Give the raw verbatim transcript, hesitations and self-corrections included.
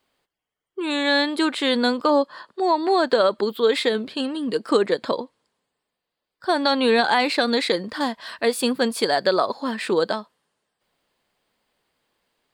女人就只能够默默地不作声，拼命地磕着头。看到女人哀伤的神态而兴奋起来的老华说道：